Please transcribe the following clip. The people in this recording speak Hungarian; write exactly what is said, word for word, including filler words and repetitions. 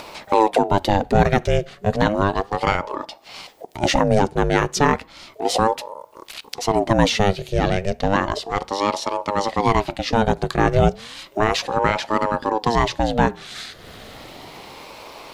a YouTube-ot pörgeti, ők nem hallgatnak rádiót. És emiatt nem játsszák, viszont szerintem ez se egy kielégítő válasz, mert azért szerintem ezek a gyerekek is hallgatnak rádiót máskor, máskor, nem akar utazás közben.